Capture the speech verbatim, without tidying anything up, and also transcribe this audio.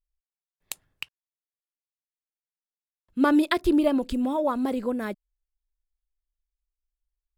Mami akimire mukimo wa marigu na